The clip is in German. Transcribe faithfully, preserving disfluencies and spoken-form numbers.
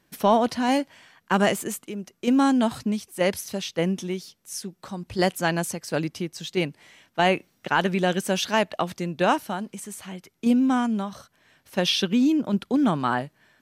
Vorurteil, aber es ist eben immer noch nicht selbstverständlich, zu komplett seiner Sexualität zu stehen. Weil, gerade wie Larissa schreibt, auf den Dörfern ist es halt immer noch verschrien und unnormal.